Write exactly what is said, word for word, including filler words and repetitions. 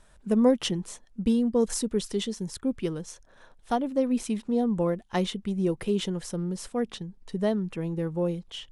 The merchants, being both superstitious and scrupulous, thought if they received me on board I should be the occasion of some misfortune to them during their voyage.